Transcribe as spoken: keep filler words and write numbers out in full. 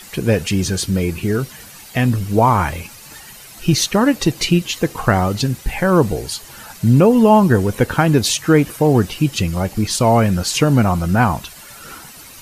that Jesus made here, and why. He started to teach the crowds in parables, no longer with the kind of straightforward teaching like we saw in the Sermon on the Mount.